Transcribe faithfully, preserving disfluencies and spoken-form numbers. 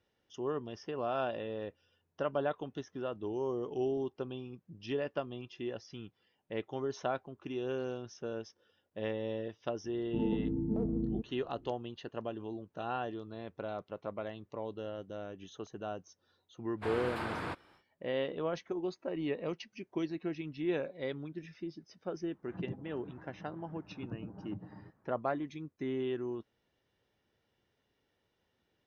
professor, mas sei lá, é, trabalhar como pesquisador ou também diretamente assim, é, conversar com crianças, é, fazer o que atualmente é trabalho voluntário, né, para para trabalhar em prol da, da- de sociedades suburbanas. É, eu acho que eu gostaria. É o tipo de coisa que hoje em dia é muito difícil de se fazer, porque, meu, encaixar numa rotina em que trabalho o dia inteiro,